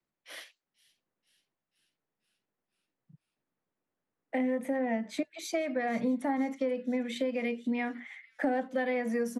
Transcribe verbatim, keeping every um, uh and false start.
Evet, evet. Çünkü şey, böyle, internet gerekmiyor, bir şey gerekmiyor. Kağıtlara yazıyorsun